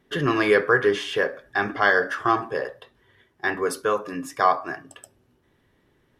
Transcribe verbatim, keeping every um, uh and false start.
Originally a British ship, "Empire Trumpet", and was built in Scotland.